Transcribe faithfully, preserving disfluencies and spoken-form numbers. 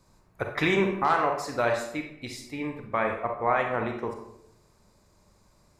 A clean unoxidized tip is steamed by applying a little